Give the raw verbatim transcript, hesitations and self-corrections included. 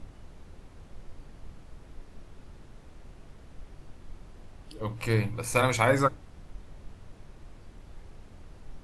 اوكي، بس انا مش عايزك.